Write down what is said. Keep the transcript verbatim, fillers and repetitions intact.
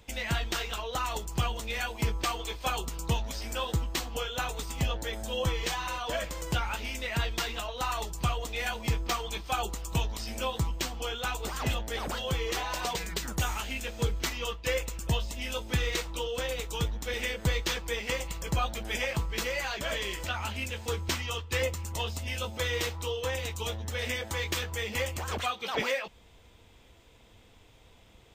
Nei ai mai ao lau, pau nge au e pau nge fau. Ko kusi no kutu mo lau si ilo pe ko e au. Ta hine ai mai ao lau, pau nge au e pau nge fau. Ko kusi no kutu mo lau si ilo pe ko e au. Ta hine foi pio te, o si ilo pe ko e, ko ku pe he pe ke pe he, e pau ke pe he o pe he ai pe. Ta hine foi pio te, o si ilo pe ko e, ko ku pe he pe ke pe he, e pau ke pe he.